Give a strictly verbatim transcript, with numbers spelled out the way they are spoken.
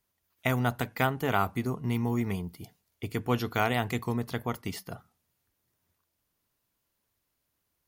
È un attaccante rapido nei movimenti e che può giocare anche come trequartista.